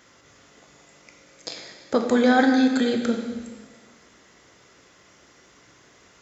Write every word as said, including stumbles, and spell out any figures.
популярные клипы